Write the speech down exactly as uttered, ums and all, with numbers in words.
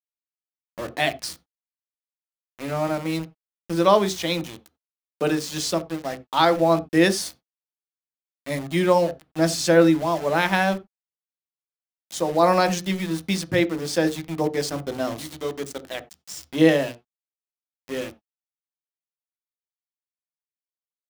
or X. You know what I mean? Because it always changes. But it's just something like, I want this, and you don't necessarily want what I have. So why don't I just give you this piece of paper that says you can go get something else? You can go get some X. Yeah. Yeah.